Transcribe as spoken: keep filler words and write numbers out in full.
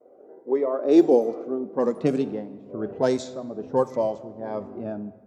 we are able, through productivity gains, to replace some of the shortfalls we have in